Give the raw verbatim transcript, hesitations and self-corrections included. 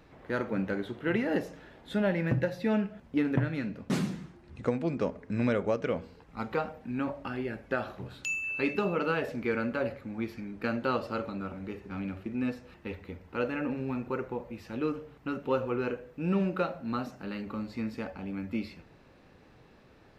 que dar cuenta que sus prioridades son la alimentación y el entrenamiento. Y como punto número cuatro, acá no hay atajos. Hay dos verdades inquebrantables que me hubiese encantado saber cuando arranqué este camino fitness. Es que para tener un buen cuerpo y salud no te podés volver nunca más a la inconsciencia alimenticia.